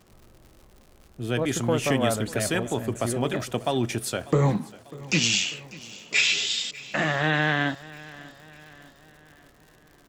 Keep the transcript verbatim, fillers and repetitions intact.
Запишем вот еще несколько сэмплов и посмотрим, что получится.